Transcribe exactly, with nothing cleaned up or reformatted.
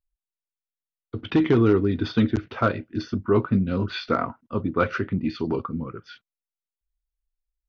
A particularly distinctive type is the broken nose style of electric and diesel locomotives.